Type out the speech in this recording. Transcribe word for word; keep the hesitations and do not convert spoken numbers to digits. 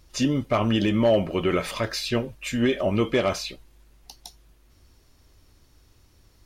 Tim parmi les membres de la fraction tués en opération.